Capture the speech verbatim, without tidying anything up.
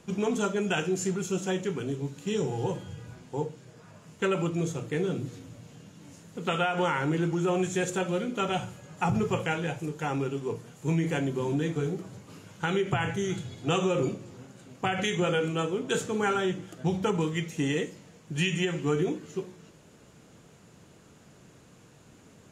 बुझ्नु पनि सकेन दार्जिलिङ सिभिल सोसाइटी भनेको के हो हो त्यसलाई बुझ्नु सकेनन्। तर अब हामीले बुझाउने चेष्टा गर्यौं, तर आफ्नो प्रकारले आफ्नो कामहरूको भूमिका निभाउँदै गयौं। हामी पार्टी नगरौं, पार्टी गरेर नगरौं, त्यसको मलाई भुक्तभोगी थिए, जीडीएफ गर्यौं।